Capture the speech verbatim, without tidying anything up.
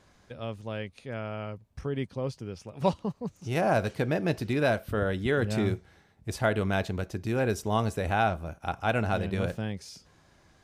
of like uh, pretty close to this level. Yeah, the commitment to do that for a year or yeah. two is hard to imagine, but to do it as long as they have, I, I don't know how yeah, they do no, it. Thanks.